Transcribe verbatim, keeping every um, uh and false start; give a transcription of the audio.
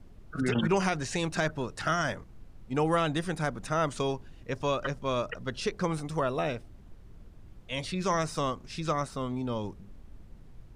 we don't have the same type of time. You know, we're on a different type of time. So if a if a if a chick comes into our life and she's on some she's on some, you know,